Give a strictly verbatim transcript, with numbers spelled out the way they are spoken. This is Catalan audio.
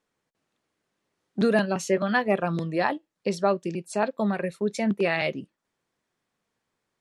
Durant la Segona Guerra Mundial es va utilitzar com a refugi antiaeri.